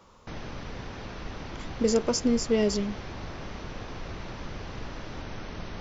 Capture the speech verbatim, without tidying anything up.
безопасные связи